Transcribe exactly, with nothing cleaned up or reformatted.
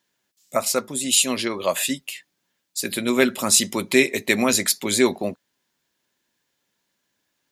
Par sa position géographique, cette nouvelle principauté était moins exposée aux conquêtes.